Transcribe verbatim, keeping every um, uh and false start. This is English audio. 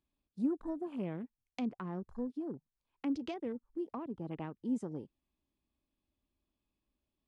You pull the hair, and I'll pull you, and together we ought to get it out easily.